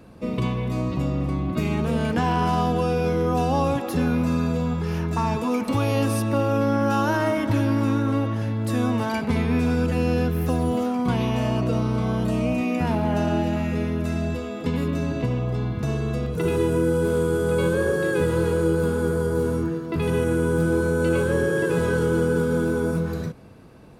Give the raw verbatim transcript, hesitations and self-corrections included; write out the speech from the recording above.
In an hour or two, I would whisper I do to my beautiful ebony eyes.